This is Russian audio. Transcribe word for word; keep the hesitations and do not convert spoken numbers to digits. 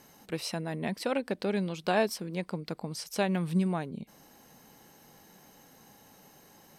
профессиональные актеры, которые нуждаются в неком таком социальном внимании.